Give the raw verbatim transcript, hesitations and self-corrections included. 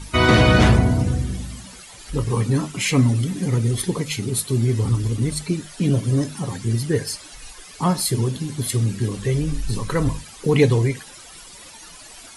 Доброго дня, шановні радіослухачі, у студії Богдан Рудницький і новини Радіо ес бе ес. А сьогодні у цьому бюлетені, зокрема, урядові